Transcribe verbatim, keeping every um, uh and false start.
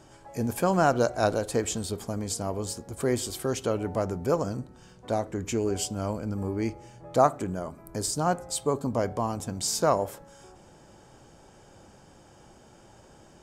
In the film ad adaptations of Fleming's novels, the phrase is first uttered by the villain, Doctor Julius No, in the movie Doctor No. It's not spoken by Bond himself,